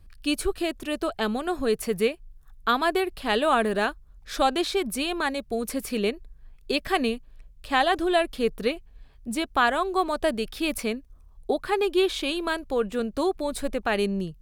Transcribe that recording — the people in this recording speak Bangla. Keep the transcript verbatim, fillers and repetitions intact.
কিছু ক্ষেত্রে তো এমনও হয়েছে যে, আমাদের খেলোয়াড়রা স্বদেশে যে মানে পৌঁছেছিলেন, এখানে খেলাধুলার ক্ষেত্রে যে পারঙ্গমতা দেখিয়েছেন, ওখানে গিয়ে সেই মান পর্যন্তও পৌঁছতে পারেননি।